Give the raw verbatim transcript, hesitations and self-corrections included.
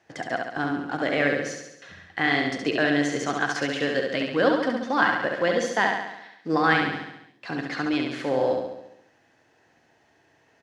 um, other areas. And the onus is on us to ensure that they will comply. But where does that line kind of come in for